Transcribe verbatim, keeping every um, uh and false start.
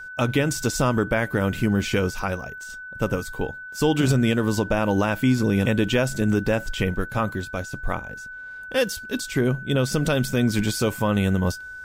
against a somber background, humor shows highlights. I thought that was cool. Soldiers in the intervals of battle laugh easily, and a jest in the death chamber conquers by surprise. It's it's true. You know, sometimes things are just so funny in the most